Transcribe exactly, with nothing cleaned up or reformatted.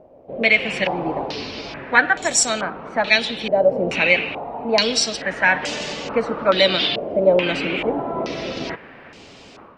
merece ser vivida. ¿Cuántas personas se habrán suicidado sin saber, ni aún sospechar, que sus problemas tenían una solución?